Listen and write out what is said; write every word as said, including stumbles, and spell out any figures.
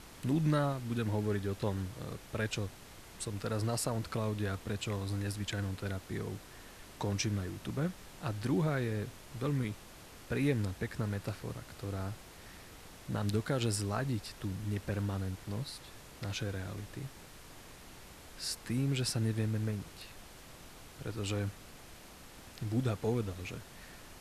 nudná, budem hovoriť o tom, prečo som teraz na Soundcloude a prečo s nezvyčajnou terapiou končím na YouTube. A druhá je veľmi príjemná, pekná metafora, ktorá nám dokáže zladiť tú nepermanentnosť našej reality s tým, že sa nevieme meniť. Pretože Buddha povedal, že